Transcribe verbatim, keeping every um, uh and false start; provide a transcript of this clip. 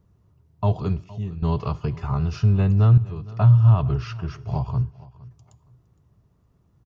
Auch in vielen nordafrikanischen Ländern wird Arabisch gesprochen.